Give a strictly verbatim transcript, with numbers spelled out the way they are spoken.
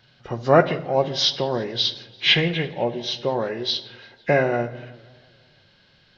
perverting all these stories, changing all these stories, uh,